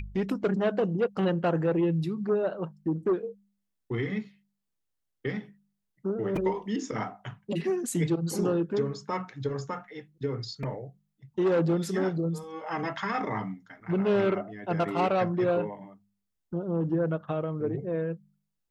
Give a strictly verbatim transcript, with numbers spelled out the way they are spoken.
Itu ternyata dia klan Targaryen juga waktu itu. Wih, eh, wih kok bisa? Si Jon Snow itu. Jon Stark, Jon Stark itu Jon Snow. Iya, Jon Snow, Jon uh, anak haram kan. Bener, anak haram dia. Uh, dia anak haram dari Ed.